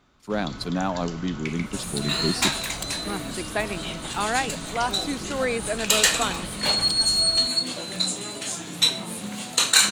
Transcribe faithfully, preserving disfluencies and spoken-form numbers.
round. So now I will be rooting for Sporting K C. Oh, it's exciting. All right, last two stories, and they're both fun.